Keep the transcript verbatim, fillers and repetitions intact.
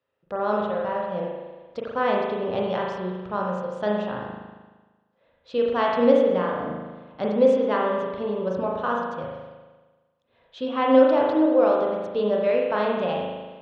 barometer about him, declined giving any absolute promise of sunshine. She applied to Missus Allen, and Missus Allen's opinion was more positive. She had no doubt in the world of its being a very fine day,